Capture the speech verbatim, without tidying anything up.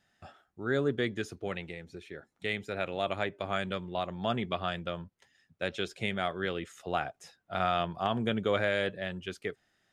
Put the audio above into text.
really big disappointing games this year. Games that had a lot of hype behind them, a lot of money behind them, that just came out really flat. Um, I'm going to go ahead and just get